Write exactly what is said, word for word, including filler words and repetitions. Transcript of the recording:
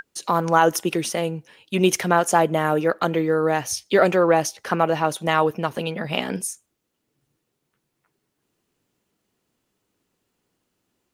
on loudspeaker saying, "You need to come outside now. You're under your arrest. You're under arrest. Come out of the house now with nothing in your hands."